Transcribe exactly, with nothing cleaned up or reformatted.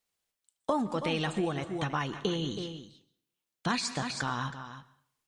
Onko teillä huonetta vai ei? Vastatkaa.